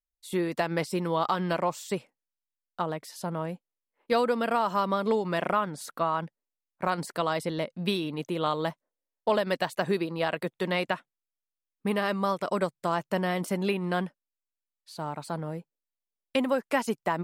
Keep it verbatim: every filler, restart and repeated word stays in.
Syytämme sinua, Anna Rossi, Alex sanoi. Joudumme raahaamaan luumme Ranskaan, ranskalaiselle viinitilalle. Olemme tästä hyvin järkyttyneitä. Minä en malta odottaa, että näen sen linnan, Saara sanoi. En voi käsittää,